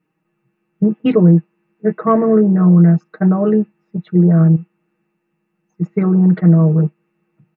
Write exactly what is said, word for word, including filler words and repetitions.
In Italy, they're commonly known as cannoli siciliani, Sicilian cannoli.